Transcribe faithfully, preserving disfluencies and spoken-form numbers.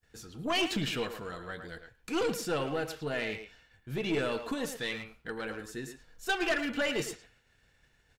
This is way too short for a regular Good So Let's Play video quiz thing, or whatever this is. So we gotta replay this.